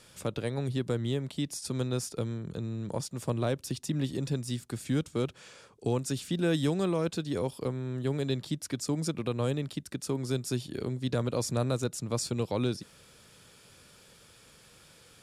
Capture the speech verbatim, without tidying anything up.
Verdrängung hier bei mir im Kiez zumindest ähm, im Osten von Leipzig ziemlich intensiv geführt wird und sich viele junge Leute, die auch ähm, jung in den Kiez gezogen sind oder neu in den Kiez gezogen sind, sich irgendwie damit auseinandersetzen, was für eine Rolle sie